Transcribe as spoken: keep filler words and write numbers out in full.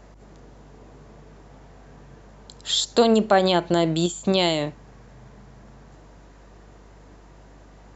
что непонятно объясняю